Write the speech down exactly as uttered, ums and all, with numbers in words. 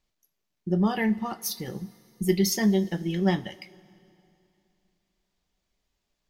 The modern pot still is a descendant of the alembic.